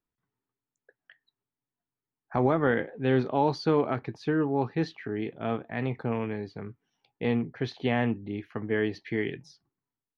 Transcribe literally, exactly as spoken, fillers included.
However, there is also a considerable history of aniconism in Christianity from various periods.